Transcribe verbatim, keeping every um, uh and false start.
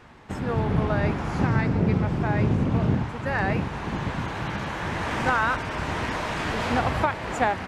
normally shining in my face, but today that is not a factor.